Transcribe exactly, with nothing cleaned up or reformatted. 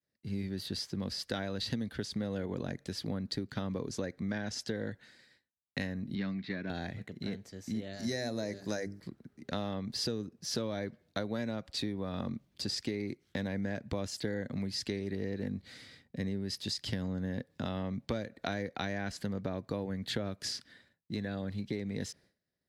he was just the most stylish. Him and Chris Miller were like this one two combo. It was like Master and Young Jedi. Like Apprentice, yeah. Yeah, like yeah. like um so so I I went up to um to skate, and I met Buster, and we skated, and and he was just killing it. Um but I I asked him about Gullwing Chucks, you know, and he gave me a